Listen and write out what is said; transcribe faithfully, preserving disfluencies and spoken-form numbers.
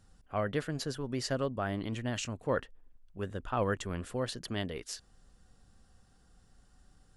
Our differences will be settled by an international court with the power to enforce its mandates.